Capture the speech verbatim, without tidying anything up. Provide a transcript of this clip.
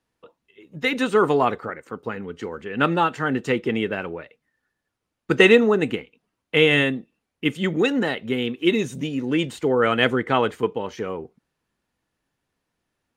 they deserve a lot of credit for playing with Georgia, and I'm not trying to take any of that away. But they didn't win the game. And if you win that game, it is the lead story on every college football show